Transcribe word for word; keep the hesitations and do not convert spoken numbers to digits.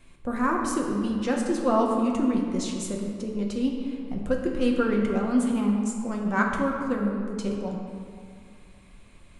"Perhaps it would be just as well for you to read this," she said with dignity, and put the paper into Ellen's hands, going back to her clearing of the table.